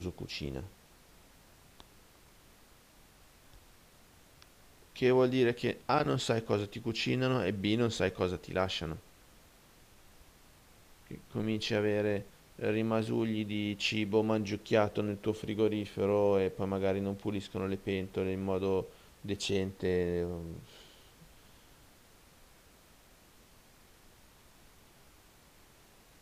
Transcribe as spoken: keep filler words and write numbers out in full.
su cucina, che vuol dire che A non sai cosa ti cucinano e B non sai cosa ti lasciano. Che cominci a avere rimasugli di cibo mangiucchiato nel tuo frigorifero e poi magari non puliscono le pentole in modo decente.